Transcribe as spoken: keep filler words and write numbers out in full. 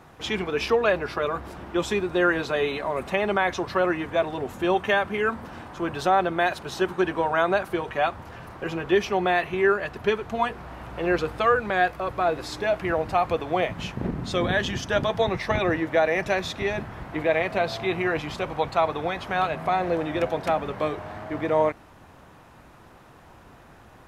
excuse me, with a Shorelander trailer, you'll see that there is a, on a tandem axle trailer, you've got a little fill cap here. So we've designed a mat specifically to go around that fill cap. There's an additional mat here at the pivot point, and there's a third mat up by the step here on top of the winch. So as you step up on the trailer, you've got anti-skid, you've got anti-skid here as you step up on top of the winch mount, and finally when you get up on top of the boat, you'll get on